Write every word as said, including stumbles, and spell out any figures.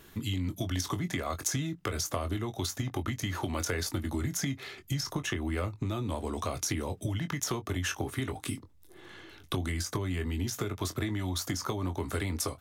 in v bliskoviti akciji prestavilo kosti pobitih v Macesnovi Gorici iz Kočevja na novo lokacijo v Lipico pri Škofji Loki. To gesto je minister pospremil s tiskovno konferenco,